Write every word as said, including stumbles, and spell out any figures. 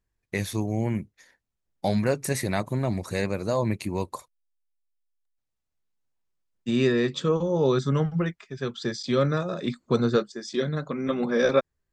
Es un hombre obsesionado con una mujer, ¿verdad? ¿O me equivoco? Y de hecho es un hombre que se obsesiona y cuando se obsesiona con una mujer